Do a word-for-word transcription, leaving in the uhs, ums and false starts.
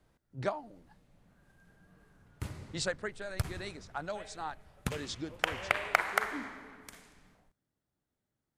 Gone. You say, preach, that ain't good Eagles. I know it's not, but it's good preaching.